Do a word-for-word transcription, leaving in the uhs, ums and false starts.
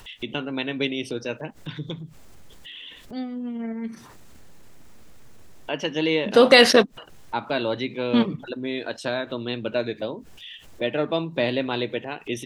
इतना तो मैंने भी नहीं सोचा था। अच्छा चलिए, तो कैसे आपका लॉजिक मतलब में अच्छा है, तो मैं बता देता हूँ। पेट्रोल पंप पहले माले पे था, इस